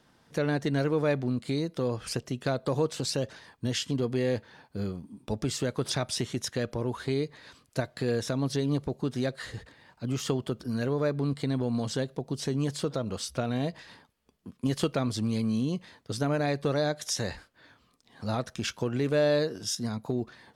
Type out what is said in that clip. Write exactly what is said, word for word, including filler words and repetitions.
Ty nervové buňky, to se týká toho, co se v dnešní době popisuje jako třeba psychické poruchy, tak samozřejmě pokud jak, ať už jsou to nervové buňky nebo mozek, pokud se něco tam dostane, něco tam změní, to znamená, je to reakce látky škodlivé s nějakou